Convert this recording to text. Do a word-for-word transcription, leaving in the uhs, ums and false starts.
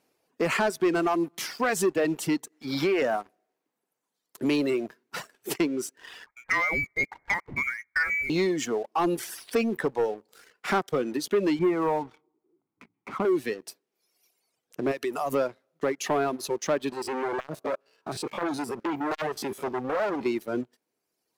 It has been an unprecedented year, meaning things unusual, unthinkable happened. It's been the year of COVID. There may have been other great triumphs or tragedies in your life, but I suppose as a big narrative for the world even,